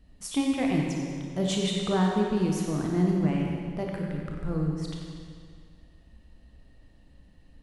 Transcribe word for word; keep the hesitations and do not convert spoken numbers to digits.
The stranger answered that she should gladly be useful in any way that could be proposed.